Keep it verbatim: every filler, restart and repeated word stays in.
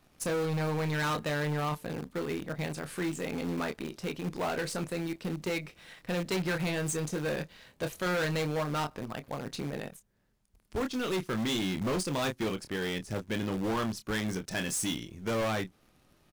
So, you know, when you're out there and you're often really, your hands are freezing and you might be taking blood or something, you can dig, kind of dig your hands into the, the fur and they warm up in like one or two minutes. Fortunately for me, most of my field experience has been in the warm springs of Tennessee, though I